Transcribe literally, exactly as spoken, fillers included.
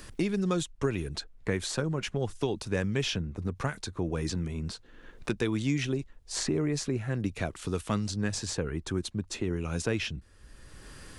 Even the most brilliant gave so much more thought to their mission than the practical ways and means that they were usually seriously handicapped for the funds necessary to its materialization.